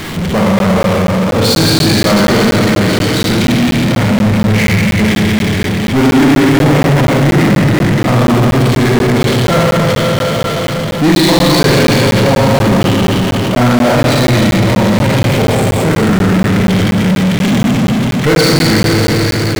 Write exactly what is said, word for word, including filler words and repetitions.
but assisted by the strategic and mission with the reform of human under the field purpose. These conversations are gone through, and that is the on twenty-fourth of February. Presently,